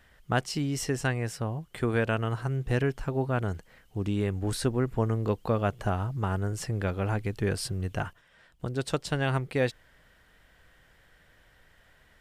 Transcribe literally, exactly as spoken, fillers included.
마치 이 세상에서 교회라는 한 배를 타고 가는 우리의 모습을 보는 것과 같아 많은 생각을 하게 되었습니다. 먼저 첫 찬양 함께 하시